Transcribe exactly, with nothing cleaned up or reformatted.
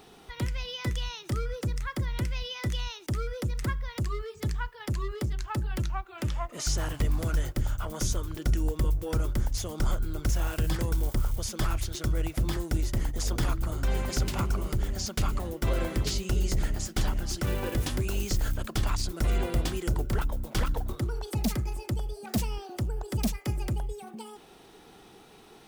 It's Saturday morning, I want something to do with my boredom. So I'm hunting, I'm tired of normal. Want some options, I'm ready for movies. And some popcorn, and some popcorn, and some popcorn with butter and cheese. That's the topping, so you better freeze like a possum if you don't want me to go block em, block em.